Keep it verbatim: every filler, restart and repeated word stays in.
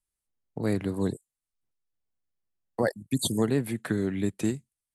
Ouais, le volley. Ouais, beach volley, vu que l'été,